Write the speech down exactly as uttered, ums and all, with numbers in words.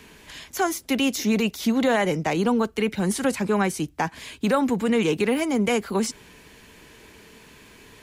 선수들이 주의를 기울여야 된다. 이런 것들이 변수로 작용할 수 있다. 이런 부분을 얘기를 했는데 그것이